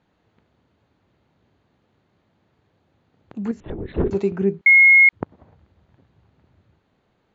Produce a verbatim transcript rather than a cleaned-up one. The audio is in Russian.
быстро вышли из этой игры